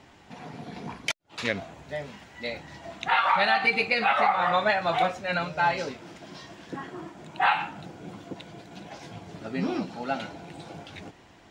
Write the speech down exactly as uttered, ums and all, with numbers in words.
Yan. Hindi. Kaya natin tikim kasi mamaya mabas na naman tayo eh. Sabi mo, hmm. kulang ah.